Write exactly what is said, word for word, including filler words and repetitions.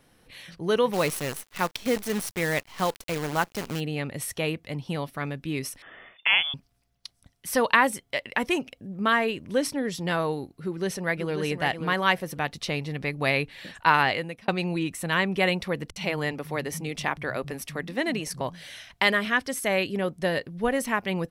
Little Voices, How Kids in Spirit Helped a Reluctant Medium Escape and Heal from Abuse. So as I think my listeners know who listen regularly listen that regularly. my life is about to change in a big way uh, in the coming weeks, and I'm getting toward the tail end before this new chapter opens toward Divinity School. And I have to say, you know, the what is happening with